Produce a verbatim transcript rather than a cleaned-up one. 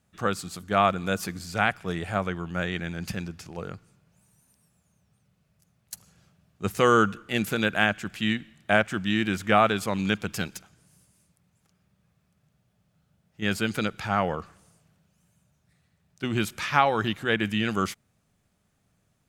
the presence of God, and that's exactly how they were made and intended to live. The third infinite attribute, attribute is God is omnipotent. He has infinite power. Through his power, he created the universe.